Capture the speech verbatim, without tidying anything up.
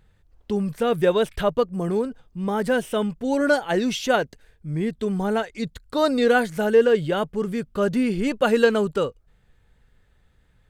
तुमचा व्यवस्थापक म्हणून माझ्या संपूर्ण आयुष्यात मी तुम्हाला इतकं निराश झालेलं यापूर्वी कधीही पाहिलं नव्हतं.